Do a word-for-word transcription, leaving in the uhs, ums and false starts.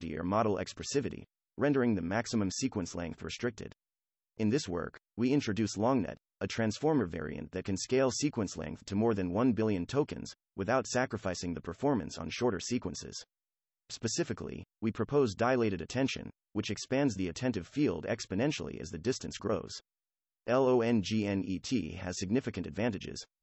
or model expressivity, rendering the maximum sequence length restricted. In this work, we introduce LongNet, a transformer variant that can scale sequence length to more than one billion tokens, without sacrificing the performance on shorter sequences. Specifically, we propose dilated attention, which expands the attentive field exponentially as the distance grows. LongNet has significant advantages.